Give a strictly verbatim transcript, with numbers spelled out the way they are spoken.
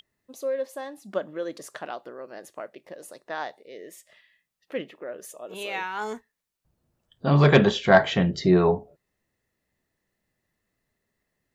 sort of sense, but really just cut out the romance part because like that is pretty gross, honestly. Yeah. Sounds like a distraction too.